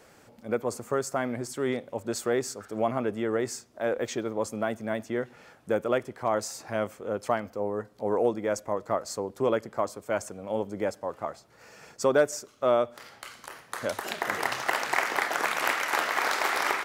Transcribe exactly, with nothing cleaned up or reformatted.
And that was the first time in history of this race, of the hundred year race, uh, actually that was the ninety-ninth year, that electric cars have uh, triumphed over, over all the gas-powered cars. So two electric cars were faster than all of the gas-powered cars. So that's, uh, yeah.